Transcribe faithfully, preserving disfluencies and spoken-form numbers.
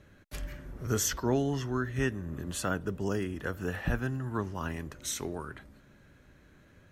The scrolls were hidden inside the blade of the heaven-reliant sword.